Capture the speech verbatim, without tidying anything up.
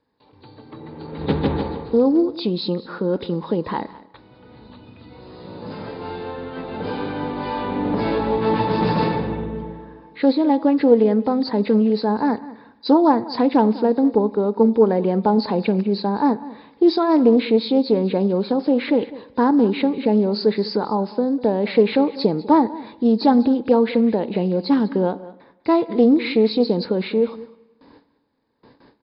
俄乌举行和平会谈。首先来关注联邦财政预算案。昨晚，财长弗莱登伯格公布了联邦财政预算案。预算案临时削减燃油消费税，把每升燃油四十四澳分的税收减半，以降低飙升的燃油价格。该临时削减措施